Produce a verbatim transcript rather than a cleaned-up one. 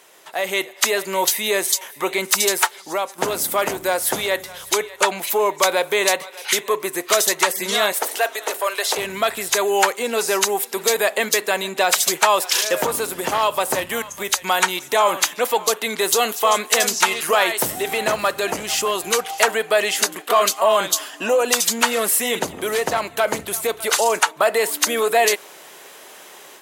I had tears, no fears, broken tears. Rap lost value, that's weird. Wait home for by the bed. Hip hop is the cause I just enhanced. Slap is the foundation, Mark is the wall, in the roof. Together embed an industry house. The forces we have as I do it with money down. No forgetting the zone farm emptied right. Living out my W shows, not everybody should count on. Low leave me on scene. The rate I'm coming to step you on, but there's me without it.